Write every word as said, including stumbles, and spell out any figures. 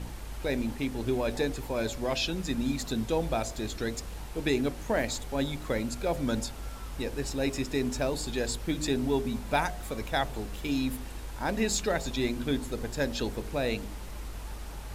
claiming people who identify as Russians in the eastern Donbas district were being oppressed by Ukraine's government. Yet this latest intel suggests Putin will be back for the capital, Kyiv, and his strategy includes the potential for playing